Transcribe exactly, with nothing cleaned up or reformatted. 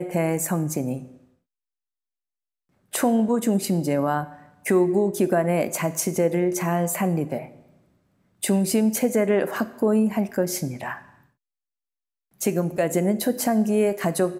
대성진이 총부중심제와 교구기관의 자치제를 잘 살리되 중심체제를 확고히 할 것이니라. 지금까지는 초창기의 가족